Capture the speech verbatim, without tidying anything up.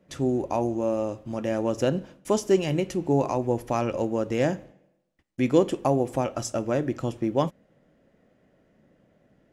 to our model version. First thing, I need to go our file over there. We go to our file as array because we want